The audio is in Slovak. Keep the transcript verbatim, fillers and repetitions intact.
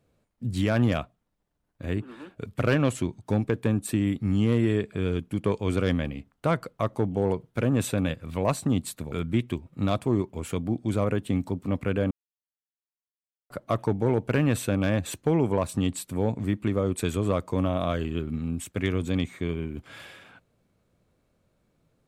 diania, hej, mm-hmm. prenosu kompetencií nie je e, tuto ozrejmený. Tak, ako bolo prenesené vlastníctvo bytu na tvoju osobu uzavretím kúpno-predajného, ako bolo prenesené spoluvlastníctvo vyplývajúce zo zákona aj z prirodzených